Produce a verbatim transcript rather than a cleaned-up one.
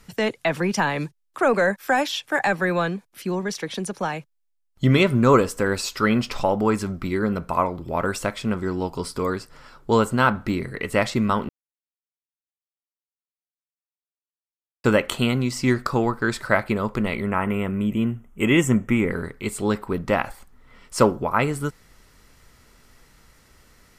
it every time. Kroger, fresh for everyone. Fuel restrictions apply. You may have noticed there are strange tall boys of beer in the bottled water section of your local stores. Well, it's not beer. It's actually Mountain. So that can you see your coworkers cracking open at your nine a.m. meeting? It isn't beer. It's liquid death. So why is this?